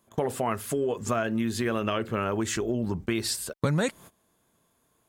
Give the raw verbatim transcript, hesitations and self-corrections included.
qualifying for the New Zealand Open. I wish you all the best. When make